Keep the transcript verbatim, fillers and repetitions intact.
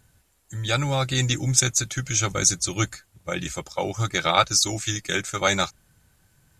Im Januar gehen die Umsätze typischerweise zurück, weil die Verbraucher gerade so viel Geld für Weihnachten